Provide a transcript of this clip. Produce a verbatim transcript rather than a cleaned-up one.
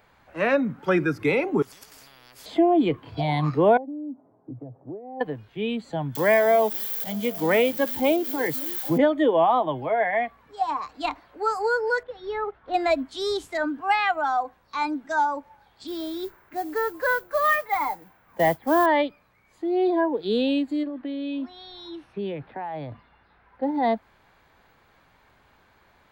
And play this game with... Sure you can, Gordon. You just wear the G sombrero and you grade the papers. We'll do all the work. Yeah, yeah. We'll, we'll look at you in the G sombrero and go, G Gordon. That's right. See how easy it'll be? Please. Here, try it. Go ahead.